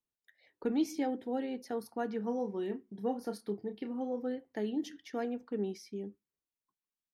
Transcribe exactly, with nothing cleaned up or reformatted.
Комісія утворюється у складі голови, двох заступників голови та інших членів комісії.